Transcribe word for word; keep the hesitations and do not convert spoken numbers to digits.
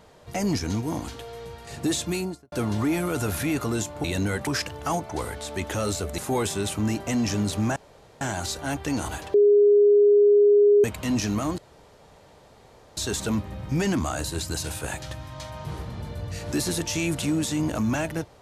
engine won't. This means that the rear of the vehicle is inert, pushed outwards because of the forces from the engine's mass acting on it. The engine mount system minimizes this effect. This is achieved using a magnet